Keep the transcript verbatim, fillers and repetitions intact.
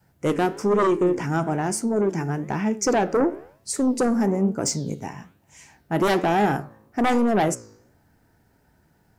내가 불이익을 당하거나 수모를 당한다 할지라도 순종하는 것입니다. 마리아가 하나님의 말씀